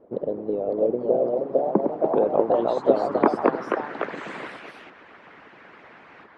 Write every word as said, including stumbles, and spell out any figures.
And the uh, loading bar. Good, I'll just start.